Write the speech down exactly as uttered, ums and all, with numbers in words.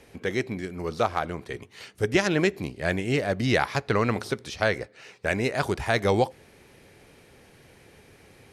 منتجات نوزعها عليهم تاني. فدي علمتني يعني ايه ابيع حتى لو انا ما كسبتش حاجه، يعني ايه اخد حاجه وقت